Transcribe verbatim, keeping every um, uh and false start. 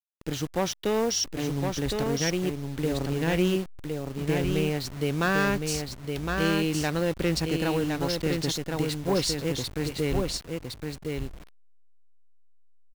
pressupostos, pressupostos extraordinari, ordinari, del mes de maig, de maig, la nota de premsa que trauen vostès després, després del